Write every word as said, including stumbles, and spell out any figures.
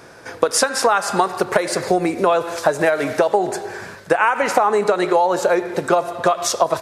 But since last month, the price of home eating oil has nearly doubled. The average family in Donegal is out the guts of a